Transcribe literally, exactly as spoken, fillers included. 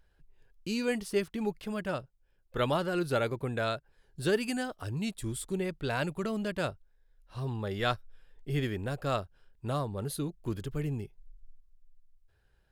Event safety ముఖ్యమట, ప్రమాదాలు జరగకుండా, జరిగినా అన్నీ చూసుకునే ప్లాన్ కూడా ఉందట. హమ్మయ్య! ఇది విన్నాక నా మనసు కుదుట పడింది.